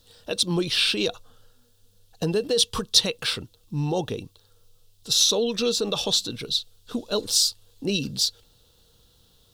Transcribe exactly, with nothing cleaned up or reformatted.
That's Moshiach. And then there's protection, Mogen. The soldiers and the hostages. Who else needs